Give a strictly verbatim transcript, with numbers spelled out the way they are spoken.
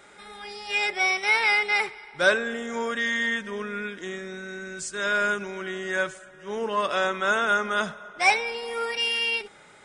بنانه بل يريد الإنسان ليفجر أمامه بل